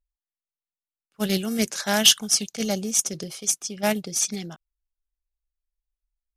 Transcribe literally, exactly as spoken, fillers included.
Pour les longs métrages, consulter la liste de festivals de cinéma.